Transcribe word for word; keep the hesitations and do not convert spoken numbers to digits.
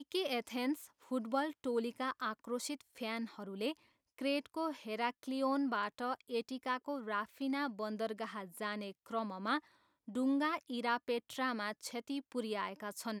Greek Athens football टोलीका आक्रोशित फ्यानहरूले क्रेटको हेराक्लिओनबाट एटिकाको Raphinha बन्दरगाह जाने क्रममा डुङ्गा इरापेट्रामा क्षति पुऱ्याएका छन्।